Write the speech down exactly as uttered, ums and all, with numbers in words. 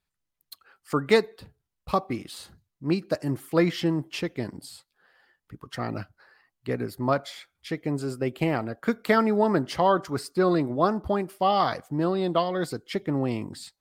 Forget puppies. Meet the inflation chickens. People trying to get as much chickens as they can. A Cook County woman charged with stealing one point five million dollars of chicken wings.